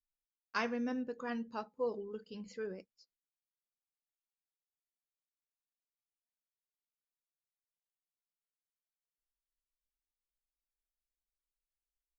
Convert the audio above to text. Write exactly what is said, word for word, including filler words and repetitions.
I remember Grandpa Paul looking through it.